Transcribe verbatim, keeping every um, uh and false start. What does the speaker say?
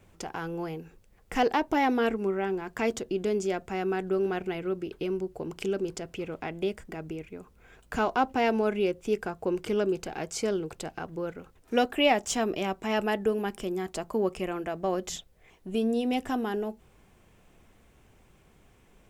ang'wen. Kal apaya mar Murang'a kaeto idonji apaya maduong' mar Nairobi Embu kuom kilomita piero adek gabiriyo. Kaw apaya morie Thika kuom kilomita achiel nukta aboro. Lokri acham e apaya maduong' ma Kenyatta kowuok e roundabout. Dhi nyime kamano